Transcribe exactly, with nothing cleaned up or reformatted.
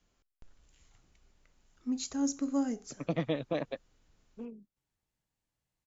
мечта сбывается.